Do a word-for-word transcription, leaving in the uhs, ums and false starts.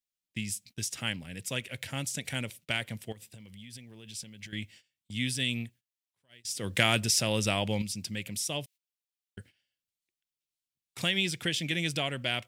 these this timeline. It's like a constant kind of back and forth with him of using religious imagery, using Christ or God to sell his albums and to make himself, claiming he's a Christian, getting his daughter baptized,